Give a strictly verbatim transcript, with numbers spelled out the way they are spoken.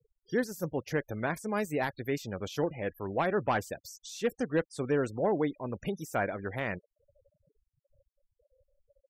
Here's a simple trick to maximize the activation of the short head for wider biceps. Shift the grip so there is more weight on the pinky side of your hand.